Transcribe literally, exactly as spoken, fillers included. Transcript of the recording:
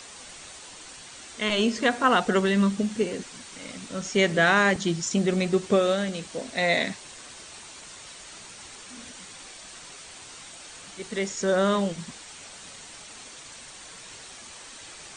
É isso que eu ia falar, problema com peso. É, ansiedade, síndrome do pânico, é, depressão.